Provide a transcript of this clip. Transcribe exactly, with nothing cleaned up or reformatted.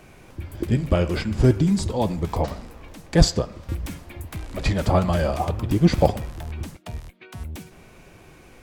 den Bayerischen Verdienstorden bekommen. Gestern. Martina Thalmeier hat mit ihr gesprochen.